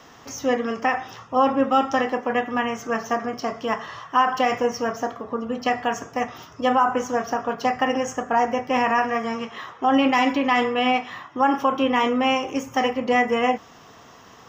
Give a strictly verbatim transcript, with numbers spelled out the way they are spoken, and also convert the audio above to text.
Software मिलता है और भी बहुत तरह के प्रोडक्ट मैंने इस वेबसाइट में चेक किया। आप चाहे तो इस वेबसाइट को खुद भी चेक कर सकते हैं। जब आप इस वेबसाइट को चेक करेंगे इसका प्राइस देख के हैरान रह जाएंगे। ओनली नाइन्टी नाइन में, वन फोर्टी नाइन में इस तरह की ड्रेस दे रहे हैं।